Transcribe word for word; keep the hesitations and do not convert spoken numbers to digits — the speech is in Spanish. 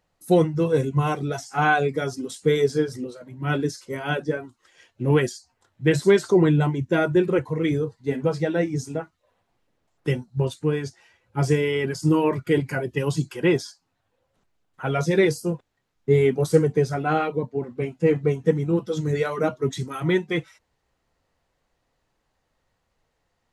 fondo del mar, las algas, los peces, los animales que hayan, lo ves. Después, como en la mitad del recorrido, yendo hacia la isla, te, vos puedes hacer snorkel, careteo si querés. Al hacer esto, eh, vos te metes al agua por veinte, veinte minutos, media hora aproximadamente.